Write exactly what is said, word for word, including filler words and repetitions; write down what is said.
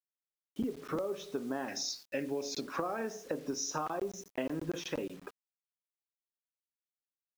He approached the mass and was surprised at the size and the shape.